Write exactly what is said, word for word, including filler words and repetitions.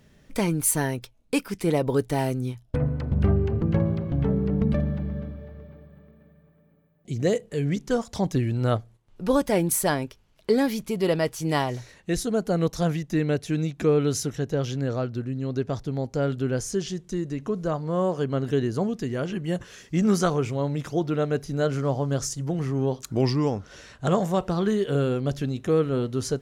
Bretagne cinq. Écoutez la Bretagne. Il est huit heures trente et une. Bretagne cinq. L'invité de la matinale. Et ce matin, notre invité Mathieu Nicole, secrétaire général de l'Union départementale de la C G T des Côtes-d'Armor, et malgré les embouteillages, eh bien, il nous a rejoint au micro de la matinale. Je l'en remercie. Bonjour. Bonjour. Alors, on va parler, euh, Mathieu Nicole, de cette